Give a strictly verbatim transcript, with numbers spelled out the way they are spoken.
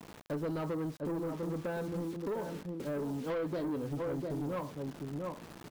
as another installment of the band, um, or again, you know, or again, not, not.